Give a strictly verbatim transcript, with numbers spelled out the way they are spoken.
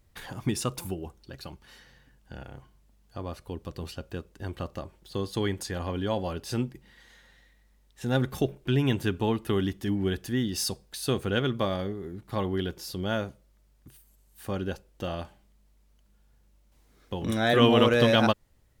Jag missade två liksom. uh, Jag har bara haft koll på att de släppte ett, en platta. Så, så intresserad har väl jag varit. Sen, sen är väl kopplingen till Bolt Thrower lite orättvis också. För det är väl bara Carl Willett som är för detta Bolt Thrower och de gamla